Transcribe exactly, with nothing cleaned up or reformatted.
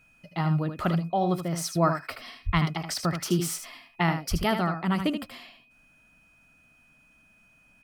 um, with putting all of this work and expertise uh, together. And I think